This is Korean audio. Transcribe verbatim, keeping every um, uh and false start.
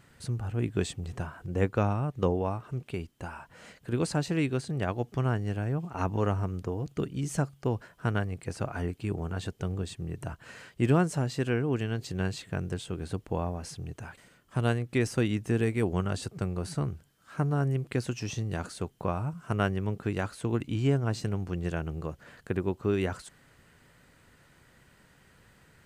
그것은 바로 이것입니다. 내가 너와 함께 있다. 그리고 사실 이것은 야곱뿐 아니라요, 아브라함도 또 이삭도 하나님께서 알기 원하셨던 것입니다. 이러한 사실을 우리는 지난 시간들 속에서 보아왔습니다. 하나님께서 이들에게 원하셨던 것은 하나님께서 주신 약속과 하나님은 그 약속을 이행하시는 분이라는 것, 그리고 그 약속